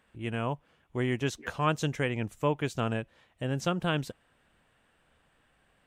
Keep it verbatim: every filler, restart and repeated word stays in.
you know, where you're just yeah. concentrating and focused on it. And then sometimes